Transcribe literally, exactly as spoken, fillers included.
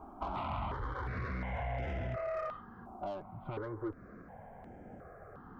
Alright, so I think we